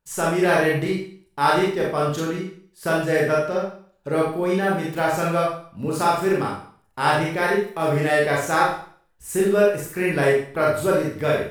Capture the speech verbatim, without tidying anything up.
समिरा रेड्डी, आदित्य पञ्चोली, सञ्जय दत्त र कोइना मित्रासँग मुसाफिरमा आधिकारिक अभिनयका साथ सिल्वर स्क्रिनलाई प्रज्वलित गरे।